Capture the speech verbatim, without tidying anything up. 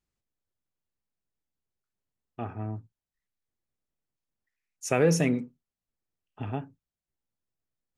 Ajá. ¿Sabes en... Ajá.